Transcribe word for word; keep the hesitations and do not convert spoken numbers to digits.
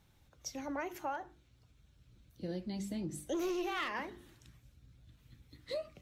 It's not my fault. You like nice things. Yeah.